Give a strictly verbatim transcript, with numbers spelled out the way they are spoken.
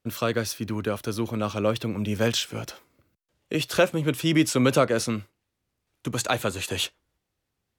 Ein Freigeist wie du, der auf der Suche nach Erleuchtung um die Welt schwirrt. Ich treffe mich mit Phoebe zum Mittagessen. Du bist eifersüchtig.